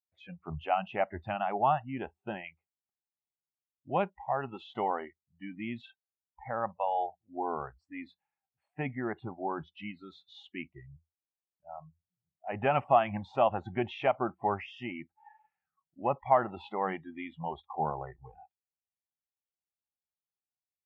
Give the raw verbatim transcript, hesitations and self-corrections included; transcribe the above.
from John chapter ten, I want you to think, what part of the story do these parable words, these figurative words Jesus speaking, um, identifying himself as a good shepherd for sheep, what part of the story do these most correlate with?